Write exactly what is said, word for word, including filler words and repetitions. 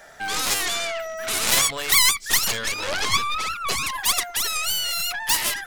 Family,